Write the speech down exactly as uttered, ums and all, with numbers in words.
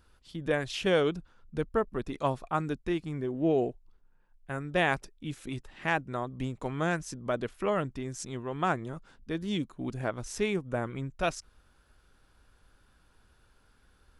He then showed the propriety of undertaking the war, and that if it had not been commenced by the Florentines in Romagna, the Duke would have assailed them in Tuscany.